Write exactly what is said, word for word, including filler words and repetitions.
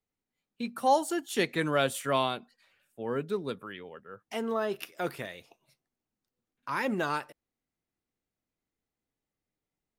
He calls a chicken restaurant for a delivery order. And like, okay, I'm not